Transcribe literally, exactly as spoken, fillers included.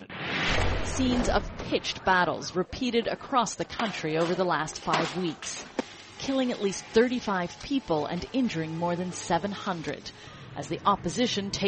Scenes of pitched battles repeated across the country over the last five weeks, killing at least thirty-five people and injuring more than seven hundred as the opposition takes